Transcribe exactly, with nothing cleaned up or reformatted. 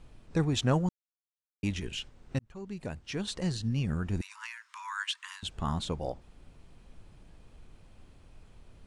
There was no one in the cages, and Toby got just as near to the iron bars as possible.